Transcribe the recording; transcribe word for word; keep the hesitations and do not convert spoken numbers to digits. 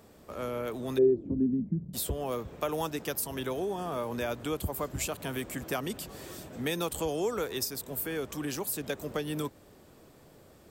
euh, où on est sur des véhicules qui sont euh, pas loin des quatre cent mille euros. Hein. On est à deux à trois fois plus cher qu'un véhicule thermique. Mais notre rôle, et c'est ce qu'on fait euh, tous les jours, c'est d'accompagner nos